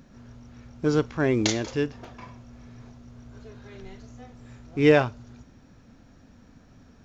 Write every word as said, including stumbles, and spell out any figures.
There's a praying mantis. Is there a praying mantis there? Yeah.